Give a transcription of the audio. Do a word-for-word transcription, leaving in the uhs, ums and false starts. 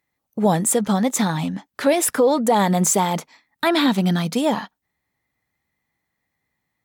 Once upon a time, Chris called Dan and said, "I'm having an idea."